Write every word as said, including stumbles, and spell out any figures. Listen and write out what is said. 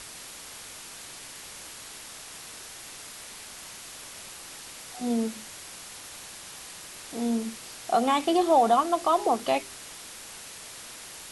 Ừ. Ừ. Ở ngay cái cái hồ đó nó có một cái